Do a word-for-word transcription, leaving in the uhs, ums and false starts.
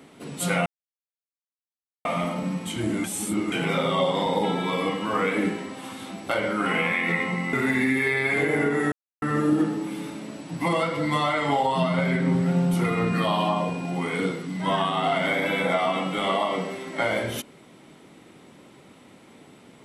Time to celebrate and ring the year, but my wife took off with my hound dog and